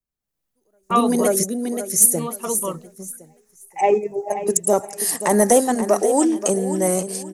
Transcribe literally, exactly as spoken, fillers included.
قريبين صحابه منك في قريبين منك في السن. هم اصحابك برضه. ايوه بالظبط. انا دايما بقول ان